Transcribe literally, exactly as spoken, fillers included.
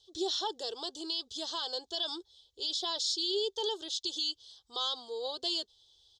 भ्यः घर्मदिनेभ्यः अनन्तरम् एषा शीतलवृष्टिः मां मोदयत्।